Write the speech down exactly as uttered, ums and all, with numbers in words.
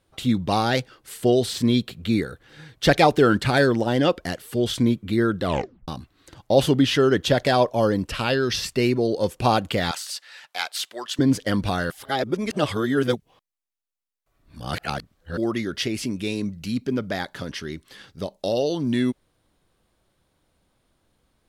to you buy Full Sneak Gear. Check out their entire lineup at full sneak gear dot com. Also be sure to check out our entire stable of podcasts at Sportsman's Empire. I've been getting a hurrier that my God, forty or chasing game deep in the backcountry. The all new